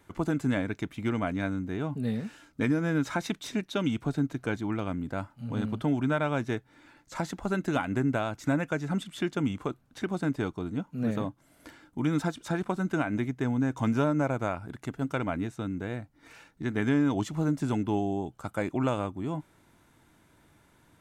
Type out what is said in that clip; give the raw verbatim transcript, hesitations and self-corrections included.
몇 퍼센트냐 이렇게 비교를 많이 하는데요. 네. 내년에는 사십칠 점 이 퍼센트까지 올라갑니다. 음. 보통 우리나라가 이제 사십 퍼센트가 안 된다. 지난해까지 삼십칠 점 칠 퍼센트였거든요. 네. 그래서 우리는 사십, 사십 퍼센트가 안 되기 때문에 건전한 나라다 이렇게 평가를 많이 했었는데 이제 내년에는 오십 퍼센트 정도 가까이 올라가고요.